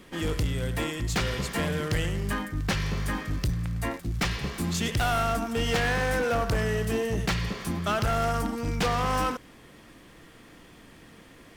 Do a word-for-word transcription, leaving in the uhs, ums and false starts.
You hear the church bell ring. She have me yellow baby, and I'm gone.